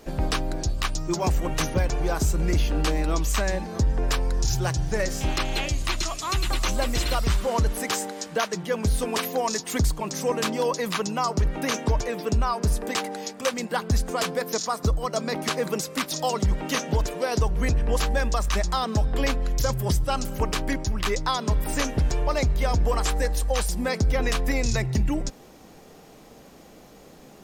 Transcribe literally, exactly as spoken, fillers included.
We want for the bad, we as a nation, man, you know what I'm saying? It's like this. Let me start with politics. That the game with so much fun, the tricks controlling you. Even now we think, or even now we speak. Claiming that this strike better pass the order, make you even speech all you kick. But where the win, most members they are not clean. Therefore stand for the people, they are not sin. All in care about a state or smack anything they can do.